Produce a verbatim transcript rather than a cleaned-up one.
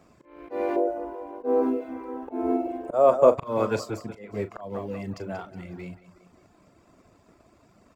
Oh, this was the gateway probably into that, maybe.